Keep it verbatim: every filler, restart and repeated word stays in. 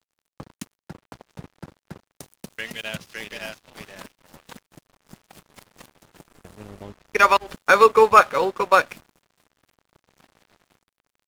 Bring me that, bring me that, bring me that. I will, I will go back, I will go back.